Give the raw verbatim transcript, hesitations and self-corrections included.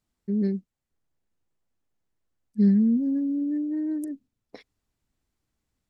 うん。うーん。